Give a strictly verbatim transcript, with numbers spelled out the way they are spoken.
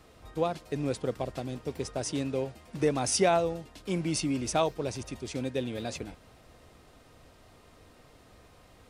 En nuestro departamento, que está siendo demasiado invisibilizado por las instituciones del nivel nacional.